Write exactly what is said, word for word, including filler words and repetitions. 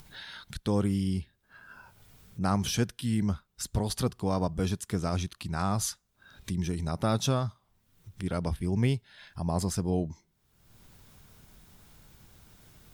ktorý nám všetkým sprostredkováva bežecké zážitky nás tým, že ich natáča, vyrába filmy a má za sebou